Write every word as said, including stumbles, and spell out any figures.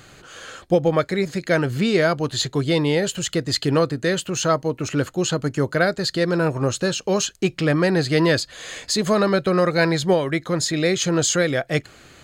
που απομακρύνθηκαν βία από τις οικογένειές τους και τις κοινότητές τους από τους λευκούς απεικιοκράτες και έμεναν γνωστές ως οι κλεμμένες γενιές. Σύμφωνα με τον οργανισμό Reconciliation Australia,